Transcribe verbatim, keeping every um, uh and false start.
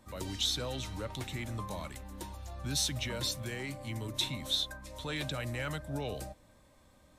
by which cells replicate in the body. This suggests they, emotifs, play a dynamic role